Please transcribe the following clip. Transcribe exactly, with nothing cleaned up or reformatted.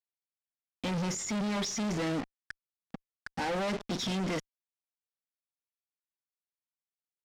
In his senior season, Aylett became the